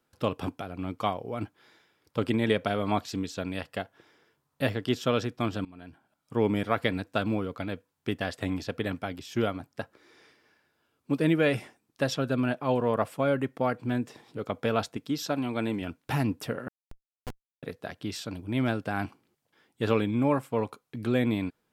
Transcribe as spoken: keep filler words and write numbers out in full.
tolpan päällä noin kauan. Toki neljä päivää maksimissaan, niin ehkä, ehkä kissoilla sitten on semmoinen ruumiin rakenne tai muu, joka ne pitäisi hengissä pidempäänkin syömättä. Mutta anyway, tässä oli tämmöinen Aurora Fire Department, joka pelasti kissan, jonka nimi on Panther. Tämä kissa niin kuin nimeltään. Ja se oli Norfolk Glenin